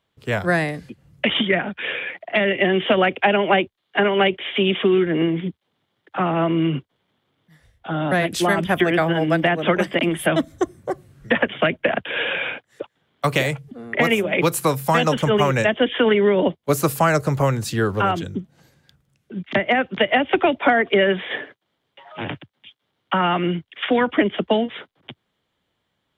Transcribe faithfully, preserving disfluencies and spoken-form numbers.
Yeah. Right. Yeah. And, and so like, I don't like, I don't like seafood and, um, uh, right. like shrimp have like a whole bunch that of sort of thing. So that's like that. Okay. What's, anyway. What's the final that's component? Silly, that's a silly rule. What's the final component to your religion? Um, the, the ethical part is, um, four principles.